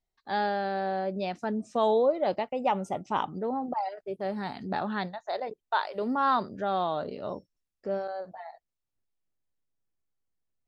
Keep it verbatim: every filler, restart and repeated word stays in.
ờ, nhà phân phối rồi các cái dòng sản phẩm đúng không bà? Thì thời hạn bảo hành nó sẽ là như vậy đúng không? Rồi ok bà.